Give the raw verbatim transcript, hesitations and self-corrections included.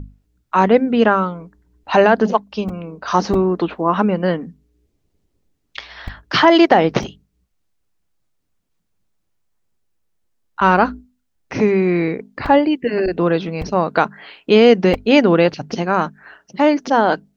알앤비랑 발라드 섞인 가수도 좋아하면은 칼리드 알지? 알아? 그 칼리드 노래 중에서 그러니까 얘, 얘 노래 자체가 살짝